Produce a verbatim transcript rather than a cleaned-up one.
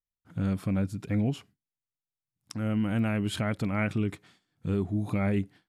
uh, vanuit het Engels. Um, en hij beschrijft dan eigenlijk uh, hoe hij